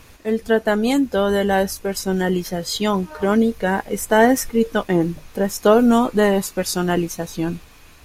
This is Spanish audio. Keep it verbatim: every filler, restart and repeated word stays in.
El tratamiento de la despersonalización crónica está descrito en "Trastorno de despersonalización".